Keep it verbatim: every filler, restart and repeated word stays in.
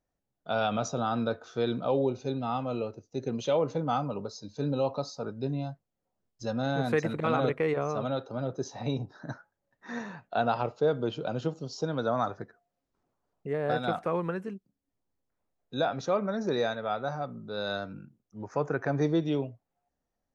آه مثلا عندك فيلم، اول فيلم عمله لو تفتكر، مش اول فيلم عمله بس الفيلم اللي هو كسر الدنيا زمان صعيدي في سنة الجامعة الأمريكية، اه. ثمانية وتسعين. انا حرفيا بشو... انا شفته في السينما زمان على فكرة. يا فانا شفته أول ما نزل. لا، مش اول ما نزل، يعني بعدها ب... بفترة كان في فيديو